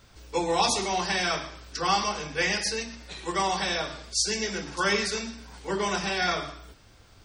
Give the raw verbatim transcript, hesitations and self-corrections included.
But we're also going to have drama and dancing. We're going to have singing and praising. We're going to have